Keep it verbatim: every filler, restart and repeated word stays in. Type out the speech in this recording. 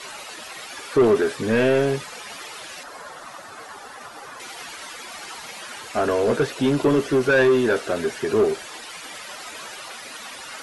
そうですね。あの、私銀行の駐在だったんですけど、